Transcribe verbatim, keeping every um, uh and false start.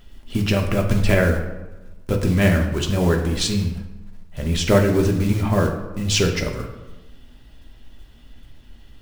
He jumped up in terror, but the mare was nowhere to be seen, and he started with a beating heart in search of her.